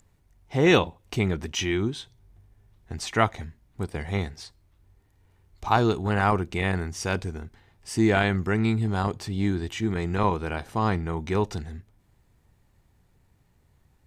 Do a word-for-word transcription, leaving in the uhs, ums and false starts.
"Hail, King of the Jews!" and struck him with their hands. Pilate went out again and said to them, "See, I am bringing him out to you, that you may know that I find no guilt in him."